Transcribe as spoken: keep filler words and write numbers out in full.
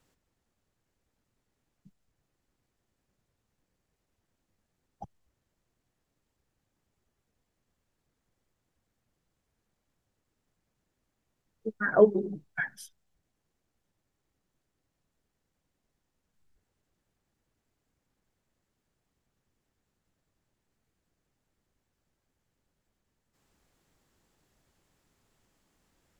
أو